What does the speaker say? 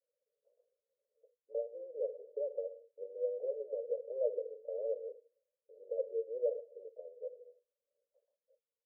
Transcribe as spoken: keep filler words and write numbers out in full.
Mahindi ya kusoma ni miongoni mwa vyakula vya mitaani vinavyoliwa nchini Tanzania.